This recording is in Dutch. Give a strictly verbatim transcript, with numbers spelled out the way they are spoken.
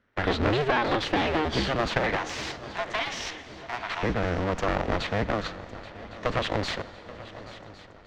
Dus Viva Las Vegas. Viva Las Vegas. Dat is? Ik ben wat Las Vegas. Dat was ons